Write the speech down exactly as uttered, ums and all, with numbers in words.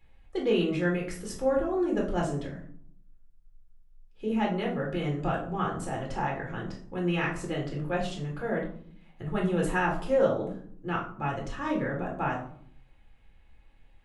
The danger makes the sport only the pleasanter." He had never been but once at a tiger hunt, when the accident in question occurred, and when he was half killed, not by the tiger, but by